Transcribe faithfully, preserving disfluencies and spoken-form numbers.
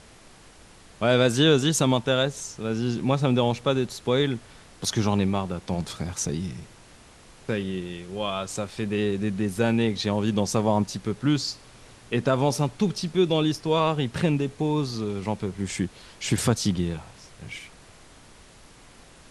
Ouais, vas-y, vas-y, ça m'intéresse. Vas-y, moi ça me dérange pas d'être spoil. Parce que j'en ai marre d'attendre, frère, ça y est. Ça y est, ouah, ça fait des, des, des années que j'ai envie d'en savoir un petit peu plus. Et t'avances un tout petit peu dans l'histoire, ils prennent des pauses, euh, j'en peux plus, je suis, je suis fatigué là. Je suis-